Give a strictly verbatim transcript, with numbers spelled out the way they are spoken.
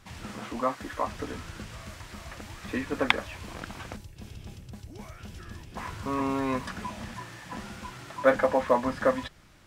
Usługa Fish Factory. Chcieliśmy tak grać. Hmm. Perka poszła błyskawicznie.